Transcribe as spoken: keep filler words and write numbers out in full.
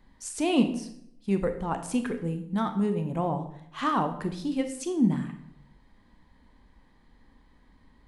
Saints! Hubert thought secretly, not moving at all. How could he have seen that?